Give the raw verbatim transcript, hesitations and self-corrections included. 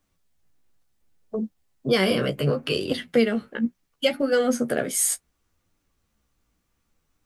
Ya, ya me tengo que ir, pero ya jugamos otra vez.